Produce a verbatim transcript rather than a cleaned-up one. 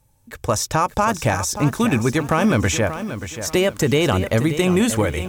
plus top podcasts included with your Prime membership. Stay up to date on everything newsworthy